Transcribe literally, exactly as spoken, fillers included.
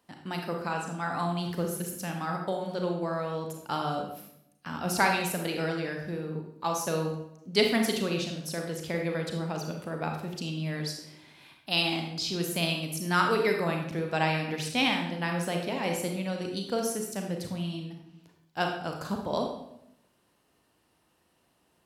microcosm, our own ecosystem, our own little world of, uh, I was talking to somebody earlier who also, different situation, but served as caregiver to her husband for about fifteen years. And she was saying, it's not what you're going through, but I understand. And I was like, yeah, I said, you know, the ecosystem between a, a couple